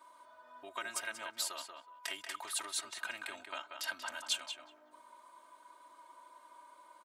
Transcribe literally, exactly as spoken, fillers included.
오가는 사람이 없어 데이트 코스로 선택하는 경우가 참 많았죠.